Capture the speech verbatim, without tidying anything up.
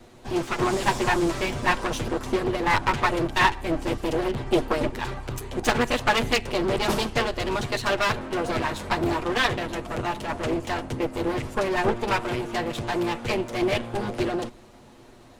informó negativamente la construcción de la A cuarenta entre Teruel y Cuenca. Muchas veces parece que el medio ambiente lo tenemos que salvar los de la España rural. Es recordar que la provincia de Teruel fue la última provincia de España en tener un kilómetro